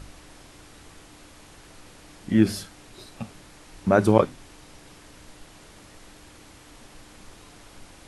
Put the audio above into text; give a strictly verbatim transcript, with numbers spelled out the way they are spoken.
Isso. Mas o Rock.